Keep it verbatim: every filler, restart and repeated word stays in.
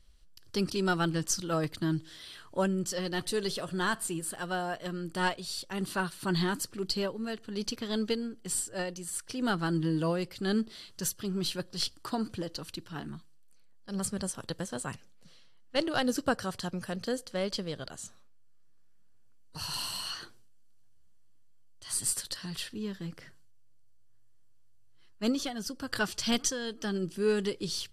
den Klimawandel zu leugnen. Und äh, natürlich auch Nazis. Aber ähm, da ich einfach von Herzblut her Umweltpolitikerin bin, ist äh, dieses Klimawandel leugnen, das bringt mich wirklich komplett auf die Palme. Dann lassen wir das heute besser sein. Wenn du eine Superkraft haben könntest, welche wäre das? Oh, das ist total schwierig. Wenn ich eine Superkraft hätte, dann würde ich